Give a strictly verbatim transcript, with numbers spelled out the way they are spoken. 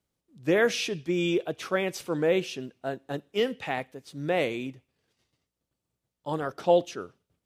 there should be a transformation, an, an impact that's made on our culture